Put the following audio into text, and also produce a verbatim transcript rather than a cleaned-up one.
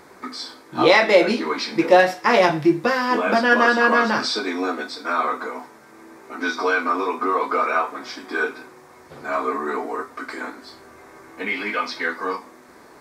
Yeah, baby, because I am the bad banana. Last bus crossed the city limits an hour ago. I'm just glad my little girl got out when she did. Now the real work begins. Any lead on Scarecrow?